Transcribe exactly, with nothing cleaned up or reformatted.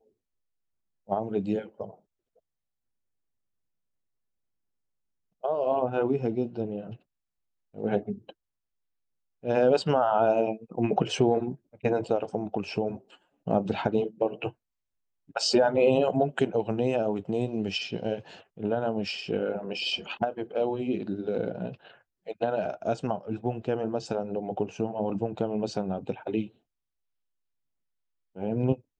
وعمرو دياب طبعا. اه اه هاويها جدا يعني. هاويها جدا. آه بسمع آه أم كلثوم، أكيد أنت تعرف أم كلثوم، وعبد الحليم برضه. بس يعني إيه، ممكن أغنية أو اتنين، مش آه اللي أنا مش آه مش حابب قوي ال- آه، إن أنا أسمع ألبوم كامل مثلا لأم كلثوم أو ألبوم كامل مثلا لعبد الحليم. فاهمني؟